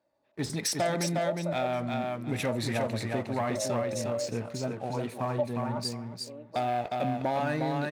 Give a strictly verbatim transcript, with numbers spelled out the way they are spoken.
It was an experiment, experiment um, um, which obviously had like a big write-up to present all your findings. Uh, and mine